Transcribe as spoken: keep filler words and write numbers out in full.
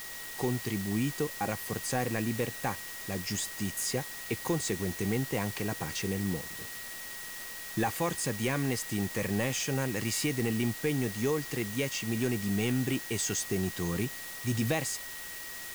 contribuito a rafforzare la libertà, la giustizia e conseguentemente anche la pace nel mondo. La forza di Amnesty International risiede nell'impegno di oltre dieci milioni di membri e sostenitori di diversi